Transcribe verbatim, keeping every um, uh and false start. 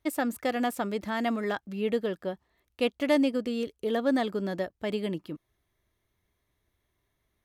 സംസ്കരണ സംവിധാനമുള്ള വീടുകൾക്ക് കെട്ടിട നികുതിയിൽ ഇളവ് നൽകുന്നത് പരിഗണിക്കും